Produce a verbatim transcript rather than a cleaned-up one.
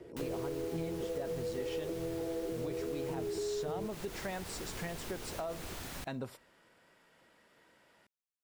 Unhinged deposition, which we have some of the trans- transcripts of, and the